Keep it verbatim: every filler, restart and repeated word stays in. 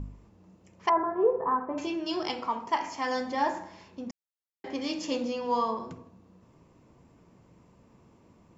families are facing new and complex challenges in a rapidly changing world.